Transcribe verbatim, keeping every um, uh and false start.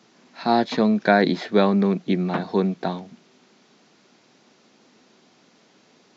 Har Cheong Gai is well known in my hometown